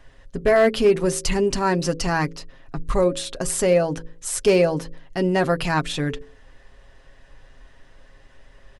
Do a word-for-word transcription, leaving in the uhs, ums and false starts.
The barricade was ten times attacked, approached, assailed, scaled, and never captured.